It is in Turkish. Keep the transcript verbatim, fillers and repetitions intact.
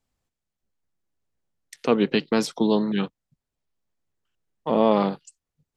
Tabii pekmez kullanılıyor. Aa,